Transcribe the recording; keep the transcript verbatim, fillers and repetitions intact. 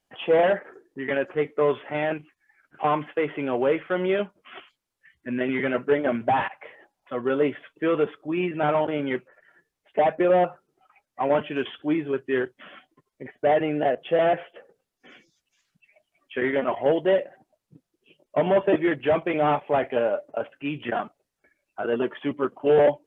chair, you're going to take those hands, palms facing away from you, and then you're going to bring them back. So really feel the squeeze not only in your scapula. I want you to squeeze with your expanding that chest. So you're going to hold it almost if you're jumping off like a, a ski jump. Uh, they look super cool.